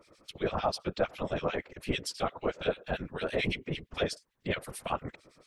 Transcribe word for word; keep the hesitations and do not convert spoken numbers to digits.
his wheelhouse, but definitely like if he had stuck with it and really he, he plays, you know, for fun.